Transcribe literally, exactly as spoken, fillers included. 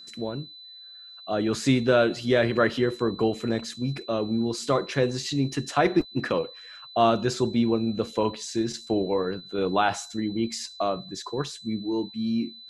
one. Uh, you'll see that, yeah, right here for a goal for next week. Uh, we will start transitioning to typing code. Uh, this will be one of the focuses for the last three weeks of this course. We will be